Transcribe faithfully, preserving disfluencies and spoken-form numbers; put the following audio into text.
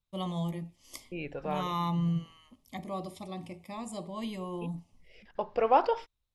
l'amore. Sì, totale. Ma mm, hai provato a farla anche a casa poi Sì. o... Ho provato a